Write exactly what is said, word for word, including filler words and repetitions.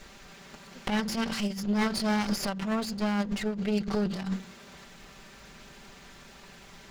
but he's not uh, supposed uh, to be good.